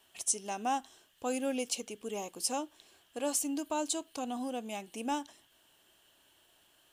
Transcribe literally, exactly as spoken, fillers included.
जिल्लामा पहिरोले क्षति पुर्याएको छ र सिन्धुपाल्चोक, तनहुँ र म्याग्दीमा